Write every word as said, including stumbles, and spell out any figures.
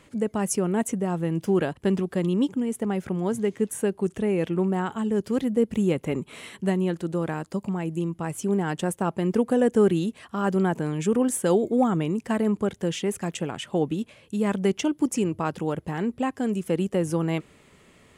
de pasionați de aventură, pentru că nimic nu este mai frumos decât să cutreieri lumea alături de prieteni. Daniel Tudora, tocmai din pasiunea aceasta pentru călătorii, a adunat în jurul său oameni care împărtășesc același hobby, iar de cel puțin patru ori pe an pleacă în diferite zone